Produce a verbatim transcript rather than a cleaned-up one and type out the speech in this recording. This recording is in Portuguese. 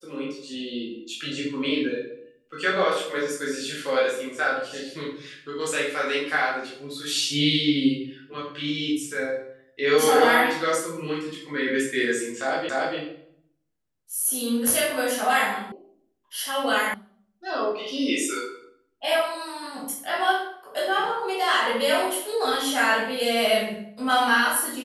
muito de de pedir comida, porque eu gosto de comer essas coisas de fora, assim, sabe, que a gente não não consegue fazer em casa, tipo um sushi, uma pizza. Eu eu realmente Shawarma? gosto muito de comer besteira, assim, sabe sabe? Sim. Você já comeu shawarma? Shawarma. Não, o que que é isso? É um é uma não é uma comida árabe, é um tipo um lanche árabe, é uma massa de